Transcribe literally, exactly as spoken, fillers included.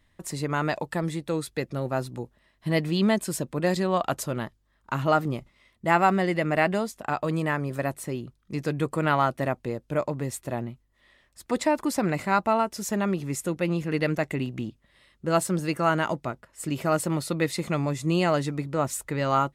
že máme okamžitou zpětnou vazbu. Hned víme, co se podařilo a co ne. A hlavně, dáváme lidem radost a oni nám ji vracejí. Je to dokonalá terapie pro obě strany. Zpočátku jsem nechápala, co se na mých vystoupeních lidem tak líbí. Byla jsem zvyklá naopak. Slýchala jsem o sobě všechno možný, ale že bych byla skvělá,